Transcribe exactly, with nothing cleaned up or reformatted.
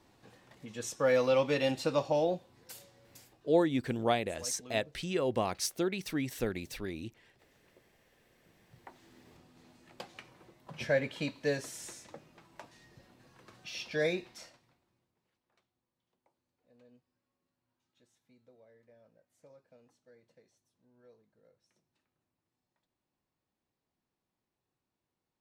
You just spray a little bit into the hole. Or you can write us like at P O Box thirty-three thirty-three. Try to keep this straight. And then just feed the wire down. That silicone spray tastes really gross.